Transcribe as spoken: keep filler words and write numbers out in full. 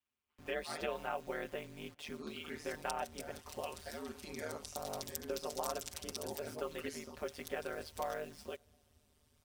They're still not where they need to be. They're not even close. Um, there's a lot of pieces that still need to be put together as far as like